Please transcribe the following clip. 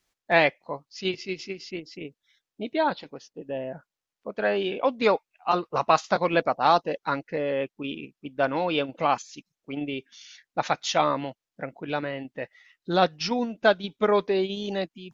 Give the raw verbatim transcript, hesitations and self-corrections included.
Ecco, sì, sì, sì, sì, sì. Mi piace questa idea. Potrei... Oddio, al- la pasta con le patate, anche qui, qui da noi è un classico, quindi la facciamo tranquillamente. L'aggiunta di proteine